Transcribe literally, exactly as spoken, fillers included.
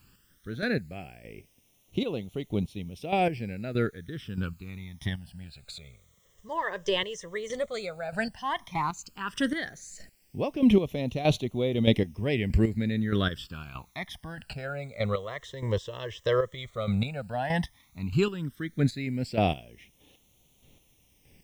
presented by Healing Frequency Massage and another edition of Danny and Tim's Music Scene. More of Danny's Reasonably Irreverent podcast after this. Welcome to a fantastic way to make a great improvement in your lifestyle. Expert, caring, and relaxing massage therapy from Nina Bryant and Healing Frequency Massage.